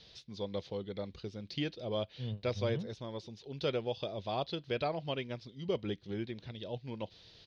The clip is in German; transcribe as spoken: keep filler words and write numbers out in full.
Sonderfolge dann präsentiert, aber mhm. das war jetzt erstmal, was uns unter der Woche erwartet. Wer da nochmal den ganzen Überblick will, dem kann ich auch nur noch